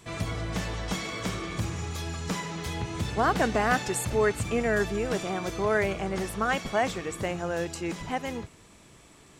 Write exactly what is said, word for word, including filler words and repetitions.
Welcome back to Sports Interview with Ann Liguori, and it is my pleasure to say hello to Kevin